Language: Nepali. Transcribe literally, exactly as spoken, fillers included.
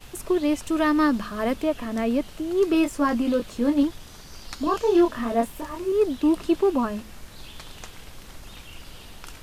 यसको रेस्टुराँमा भारतीय खाना यति बेस्वादिलो थियो नि, म त यो खाएर साह्रै दुखी पो भएँ।